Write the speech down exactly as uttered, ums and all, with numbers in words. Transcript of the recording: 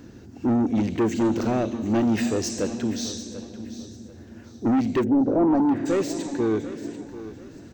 où il deviendra manifeste à tous, où il deviendra manifeste que